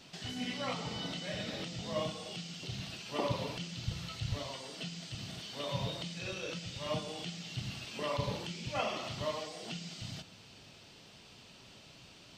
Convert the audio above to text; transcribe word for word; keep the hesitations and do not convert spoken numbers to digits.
Roll, roll, roll, roll.